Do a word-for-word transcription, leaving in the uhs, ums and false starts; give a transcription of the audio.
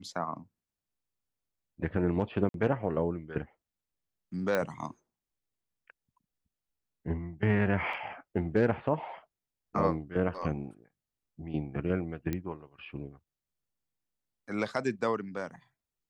ساعة. ده كان الماتش ده امبارح ولا اول امبارح؟ امبارح اه. امبارح امبارح صح. اه اه امبارح اه. كان مين، ريال مدريد ولا برشلونة؟ اللي خد الدوري امبارح.